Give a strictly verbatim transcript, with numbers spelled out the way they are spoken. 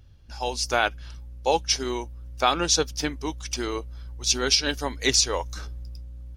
holds that Bokchu, founders of Timbuktu, was originally from Asyok.